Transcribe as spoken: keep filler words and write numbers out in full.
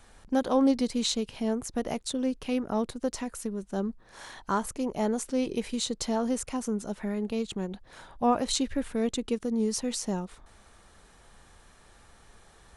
Not only did he shake hands, but actually came out to the taxi with them, asking earnestly if he should tell his cousins of her engagement, or if she preferred to give the news herself.